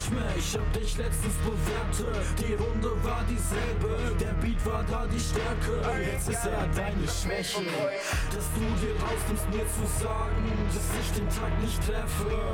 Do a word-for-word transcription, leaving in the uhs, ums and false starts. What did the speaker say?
Ich hab dich letztens bewertet, die Runde war dieselbe, der Beat war da die Stärke, jetzt ist er deine Schwäche. Dass du dir rausnimmst mir zu sagen, dass ich den Tag nicht treffe.